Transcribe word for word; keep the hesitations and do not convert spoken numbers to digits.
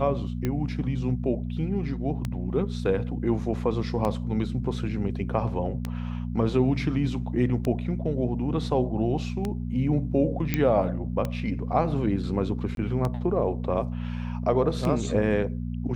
casos, eu utilizo um pouquinho de gordura, certo? Eu vou fazer o churrasco no mesmo procedimento em carvão, mas eu utilizo ele um pouquinho com gordura, sal grosso e um pouco de alho batido. Às vezes, mas eu prefiro natural, tá? Agora sim, Nossa. é, o